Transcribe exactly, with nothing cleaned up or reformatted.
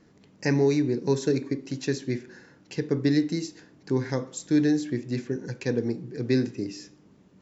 M O E will also equip teachers with capabilities to help students with different academic abilities